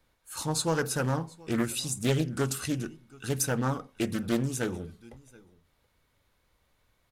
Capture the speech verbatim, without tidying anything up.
François Rebsamen est le fils d'Éric Gottfried Rebsamen et de Denise Agron.